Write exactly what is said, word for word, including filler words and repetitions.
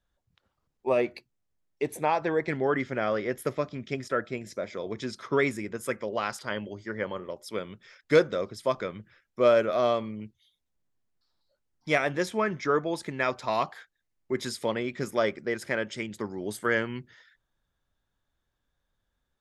Like, it's not the Rick and Morty finale. It's the fucking King Star King special, which is crazy. That's like the last time we'll hear him on Adult Swim. Good though, because fuck him. But um, yeah, and this one, gerbils can now talk, which is funny because like they just kind of changed the rules for him.